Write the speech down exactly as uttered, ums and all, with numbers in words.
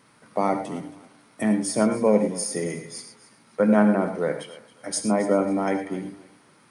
party and somebody says banana bread, a sniper might be.